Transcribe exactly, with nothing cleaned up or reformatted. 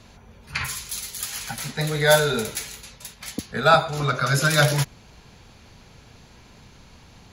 Aquí tengo ya el, el ajo, la cabeza de ajo.